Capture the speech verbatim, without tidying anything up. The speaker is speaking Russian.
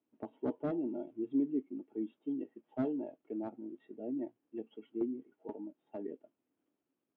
посла Танина незамедлительно провести неофициальное пленарное заседание для обсуждения реформы Совета.